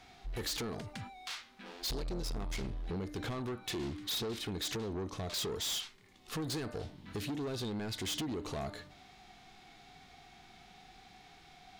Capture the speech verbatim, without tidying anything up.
External. Selecting this option will make the Convert two slave to an external word clock source. For example, if utilizing a Master Studio clock,